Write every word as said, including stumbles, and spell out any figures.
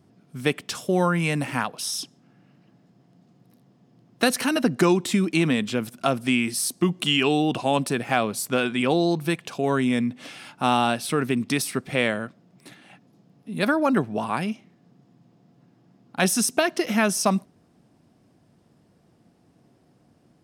Victorian house. That's kind of the go-to image of, of the spooky old haunted house, the, the old Victorian, uh, sort of in disrepair. You ever wonder why? I suspect it has some